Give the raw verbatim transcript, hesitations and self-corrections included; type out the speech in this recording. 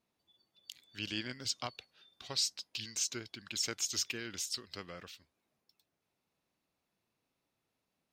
Wir lehnen es ab, Postdienste dem Gesetz des Geldes zu unterwerfen.